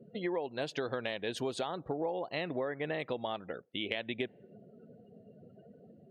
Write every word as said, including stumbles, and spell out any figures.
thirty-year-old Nestor Hernandez was on parole and wearing an ankle monitor. He had to get